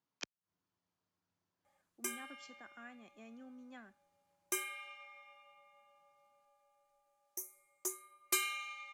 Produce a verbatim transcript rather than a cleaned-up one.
У меня вообще-то Аня, и они у меня.